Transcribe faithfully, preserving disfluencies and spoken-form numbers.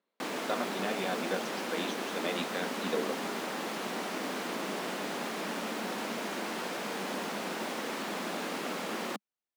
La maquinària a diversos països d'Amèrica i d'Europa.